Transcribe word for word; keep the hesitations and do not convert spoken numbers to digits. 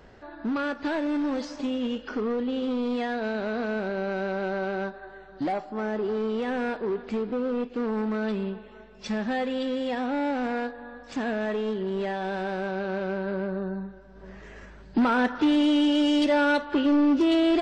মাথার মুষ্টি খুলিয়া লাফ মারিয়া উঠবে তোমায় ছাড়িয়া ছাড়িয়া। মাটিরা পিঞ্জিরা